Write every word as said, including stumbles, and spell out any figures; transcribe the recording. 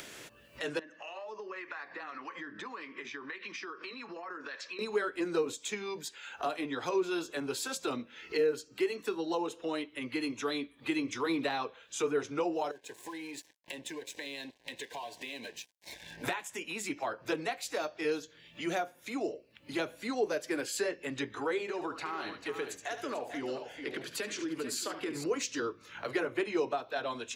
and then all the way back down. And what you're doing is you're making sure any water that's anywhere in those tubes, uh, in your hoses and the system is getting to the lowest point and getting drained, getting drained out, so there's no water to freeze and to expand and to cause damage. That's the easy part. The next step is you have fuel. You have fuel that's going to sit and degrade over time. If it's ethanol fuel, it could potentially even suck in moisture. I've got a video about that on the channel.